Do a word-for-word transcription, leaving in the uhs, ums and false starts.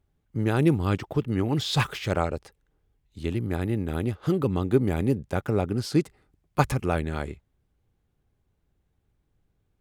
میانہِ ماجہِ كھوت میون سخ شرارت ییلہِ میانہِ نانہِ ہنگہٕ منگہٕ میانہِ دكہٕ لگنہٕ سٕتۍ پتھر لاینہٕ آیہ ۔